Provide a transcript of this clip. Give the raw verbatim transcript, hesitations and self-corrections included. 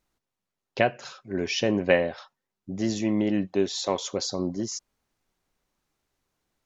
quatre le Chêne Vert, dix-huit mille deux cent soixante-dix